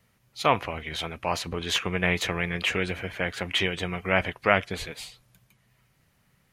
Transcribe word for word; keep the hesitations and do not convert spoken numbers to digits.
Some focus on the possible discriminatory and intrusive effects of geodemographic practices.